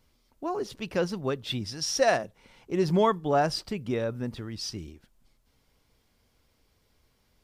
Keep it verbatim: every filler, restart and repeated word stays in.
Well, it's because of what Jesus said. It is more blessed to give than to receive.